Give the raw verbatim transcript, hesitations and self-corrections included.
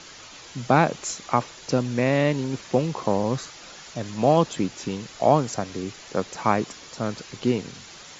But after many phone calls and more tweeting on Sunday, the tide turned again.